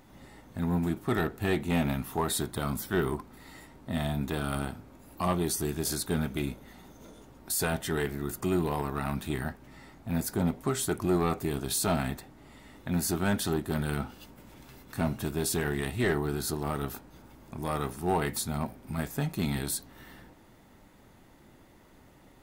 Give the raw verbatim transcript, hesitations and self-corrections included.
And when we put our peg in and force it down through, and uh, obviously this is going to be saturated with glue all around here, and it's going to push the glue out the other side, and it's eventually going to come to this area here where there's a lot of a lot of voids. Now my thinking is